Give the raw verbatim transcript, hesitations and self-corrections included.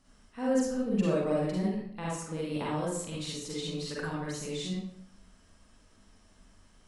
"How is Popenjoy, Brotherton?" asked Lady Alice, anxious to change the conversation.